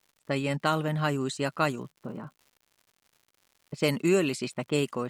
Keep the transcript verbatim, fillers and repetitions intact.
talven hajuisia kajuttoja. Sen yöllisistä keikoista